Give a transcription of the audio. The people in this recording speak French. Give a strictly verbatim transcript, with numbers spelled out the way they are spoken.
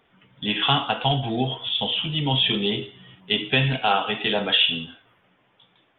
Les freins à tambour sont sous-dimensionnés et peinent à arrêter la machine.